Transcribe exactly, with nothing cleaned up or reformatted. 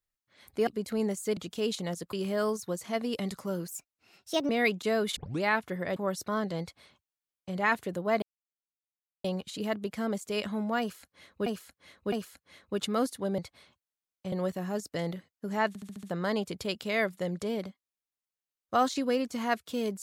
The gap between the city's education as a Queen Hills was heavy and close. She had married Joe shortly after her correspondent, and after the wedding, she had become a stay-at-home wife, wife, wife, which most women, and with a husband who had the money to take care of them, did. While she waited to have kids,